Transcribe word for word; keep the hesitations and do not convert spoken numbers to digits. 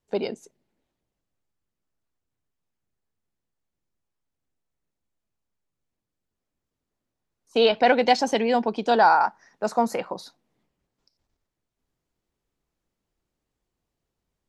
experiencia. Sí, espero que te haya servido un poquito la, los consejos.